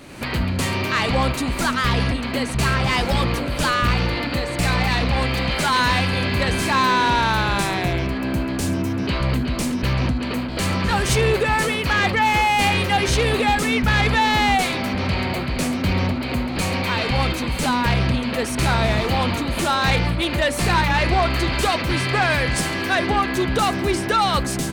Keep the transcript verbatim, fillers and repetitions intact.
I want to fly in the sky, I want to fly in the sky, I want to fly in the sky. No sugar in my brain, no sugar in my vein. I want to fly in the sky, I want to fly in the sky, I want to talk with birds, I want to talk with dogs.